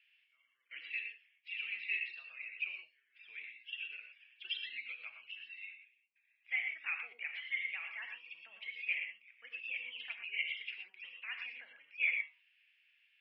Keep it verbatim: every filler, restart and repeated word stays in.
而且其中一些相当严重，所以是的，这是一个当务之急。在司法部表示要加紧行动之前，维基解密上个月释出近八千份文件。